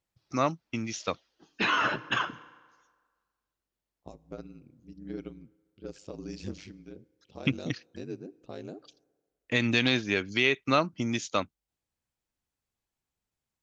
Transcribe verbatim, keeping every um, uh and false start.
Vietnam, Hindistan. Abi ben bilmiyorum. Biraz sallayacağım şimdi. Tayland. Ne dedi? Tayland. Endonezya, Vietnam, Hindistan.